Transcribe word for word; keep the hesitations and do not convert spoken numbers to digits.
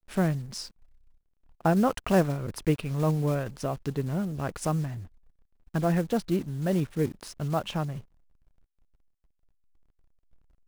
Friends. I am not clever at speaking long words after dinner, like some men, and I have just eaten many fruits and much honey.